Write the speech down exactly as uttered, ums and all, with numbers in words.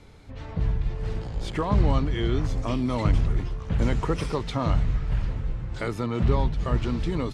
Strong One is, unknowingly, in a critical time. As an adult Argentino